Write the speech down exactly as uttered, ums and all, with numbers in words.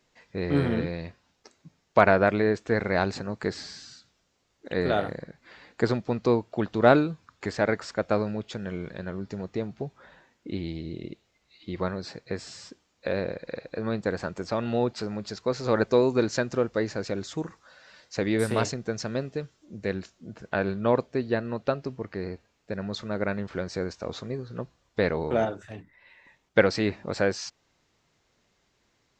Ujú, eh, para darle este realce, ¿no? Que es, claro. eh, que es un punto cultural que se ha rescatado mucho en el, en el último tiempo y, y bueno, es, es, eh, es muy interesante. Son muchas, muchas cosas, sobre todo del centro del país hacia el sur se vive más Sí. intensamente, del, al norte ya no tanto porque tenemos una gran influencia de Estados Unidos, ¿no? Pero, Claro, sí. pero sí, o sea, es